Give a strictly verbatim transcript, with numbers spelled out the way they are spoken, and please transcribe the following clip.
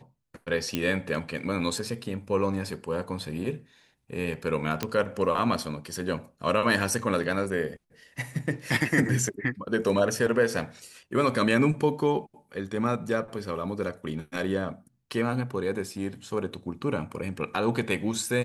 presidente, aunque, bueno, no sé si aquí en Polonia se pueda conseguir, eh, pero me va a tocar por Amazon o qué sé yo. Ahora me dejaste con las ganas de, de, ser- de tomar cerveza. Y bueno, cambiando un poco el tema, ya pues hablamos de la culinaria. ¿Qué más me podrías decir sobre tu cultura? Por ejemplo, algo que te guste